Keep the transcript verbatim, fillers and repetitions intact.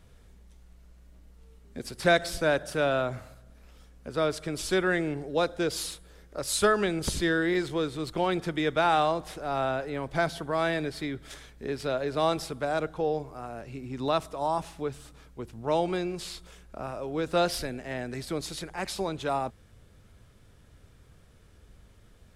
It's a text that, uh, as I was considering what this uh, sermon series was, was going to be about, uh, you know, Pastor Brian, as he is uh, is on sabbatical, uh, he, he left off with with Romans uh, with us, and, and he's doing such an excellent job.